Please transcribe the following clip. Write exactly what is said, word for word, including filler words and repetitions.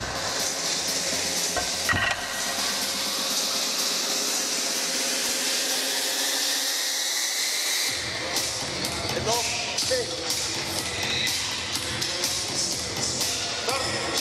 dos, tres.